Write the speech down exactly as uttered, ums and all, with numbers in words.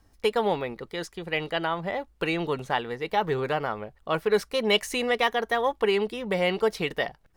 Take a moment, क्योंकि उसकी friend का नाम है प्रेम गोंसाल्विस, क्या बेहुदा नाम है। और फिर उसके नेक्स्ट सीन में क्या करता है, वो प्रेम की बहन को छेड़ता है।